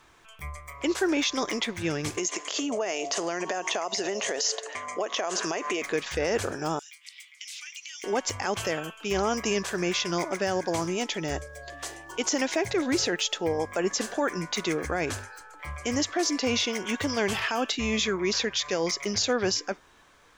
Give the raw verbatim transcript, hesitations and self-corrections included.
Informational interviewing is the key way to learn about jobs of interest, what jobs might be a good fit or not, and finding out what's out there beyond the informational available on the internet. It's an effective research tool, but it's important to do it right. In this presentation, you can learn how to use your research skills in service of